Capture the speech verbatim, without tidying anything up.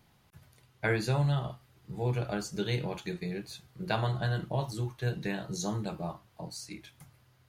Arizona wurde als Drehort gewählt, da man einen Ort suchte, der „sonderbar“ aussieht.